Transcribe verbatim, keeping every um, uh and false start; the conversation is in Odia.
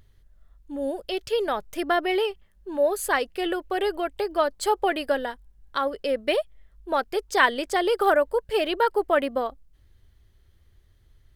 ମୁଁ ଏଠି ନଥିବାବେଳେ ମୋ ସାଇକେଲ୍ ଉପରେ ଗୋଟେ ଗଛ ପଡ଼ିଗଲା, ଆଉ ଏବେ ମତେ ଚାଲି ଚାଲି ଘରକୁ ଫେରିବାକୁ ପଡ଼ିବ ।